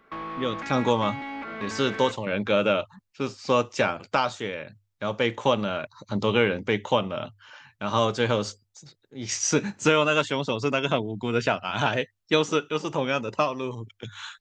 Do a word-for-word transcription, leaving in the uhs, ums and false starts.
你有看过吗？也是多重人格的，是说讲大雪，然后被困了，很多个人被困了，然后最后是是最后那个凶手是那个很无辜的小男孩，又是又是同样的套路。